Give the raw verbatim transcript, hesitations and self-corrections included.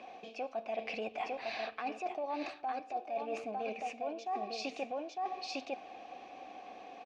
қатары кіреді. Антиқоғамдық бағыттау тәрбиесінің белгісі бойынша жеке бойынша жеке